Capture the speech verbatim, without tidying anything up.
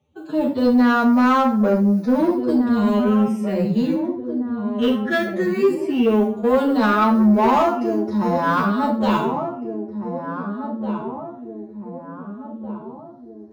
ઘટનામાં બંદૂકધારી સહિત એકત્રીસ લોકોના મોત થયા હતા.